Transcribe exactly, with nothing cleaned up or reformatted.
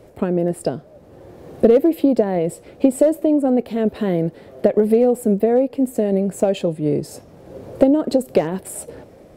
Prime Minister. But every few days he says things on the campaign that reveal some very concerning social views. They're not just gaffes,